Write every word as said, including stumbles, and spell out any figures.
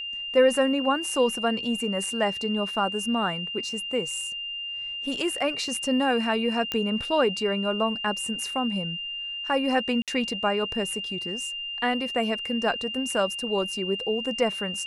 There is only one source of uneasiness left in your father's mind, which is this. He is anxious to know how you have been employed during your long absence from him, how you have been treated by your persecutors, and if they have conducted themselves towards you with all the deference